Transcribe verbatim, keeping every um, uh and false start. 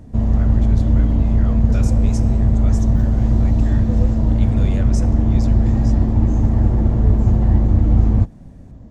Prioritize revenue. Your own, that's basically your customer, right? Like your, even though you have a separate user base.